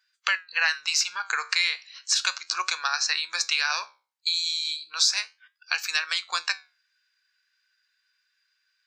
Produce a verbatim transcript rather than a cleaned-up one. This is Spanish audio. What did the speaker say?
grandísima. Creo que es el capítulo que más he investigado y no sé, al final me di cuenta